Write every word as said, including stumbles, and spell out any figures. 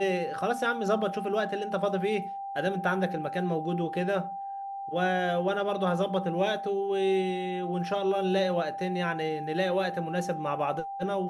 إيه، خلاص يا عم ظبط، شوف الوقت اللي انت فاضي فيه ادام انت عندك المكان موجود وكده. و... وانا برضو هظبط الوقت و... وان شاء الله نلاقي وقتين، يعني نلاقي وقت مناسب مع بعضنا